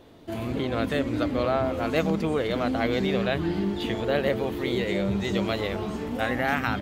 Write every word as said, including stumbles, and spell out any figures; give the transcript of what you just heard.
五片或者五十個啦，嗱 level two 嚟噶嘛，但係佢呢度咧全部都係 level three 嚟嘅，唔知做乜嘢。嗱你睇下下。